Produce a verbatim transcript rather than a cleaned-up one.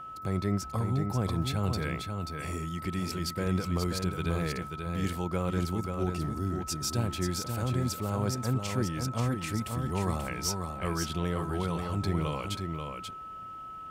Paintings are all quite enchanting. Here you could easily spend most of the day. Beautiful gardens with walking routes, statues, fountains, flowers and trees are a treat for your eyes. Originally a royal hunting lodge.